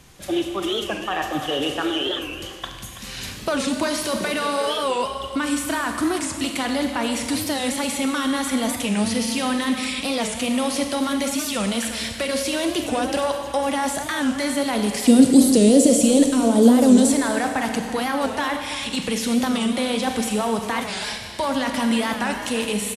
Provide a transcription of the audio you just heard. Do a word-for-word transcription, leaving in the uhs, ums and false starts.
Políticas para conceder esa medida. Por supuesto, pero, magistrada, ¿cómo explicarle al país que ustedes hay semanas en las que no sesionan, en las que no se toman decisiones, pero sí veinticuatro horas antes de la elección ustedes deciden avalar a una senadora para que pueda votar y presuntamente ella pues iba a votar por la candidata que es